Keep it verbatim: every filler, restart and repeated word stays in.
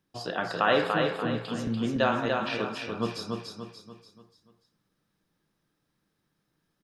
ergreifen und diesen Minderheitenschutz nutzen.